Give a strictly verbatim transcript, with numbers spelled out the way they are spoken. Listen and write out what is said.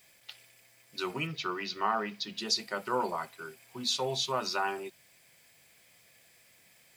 De Winter is married to Jessica Durlacher, who is also a Zionist.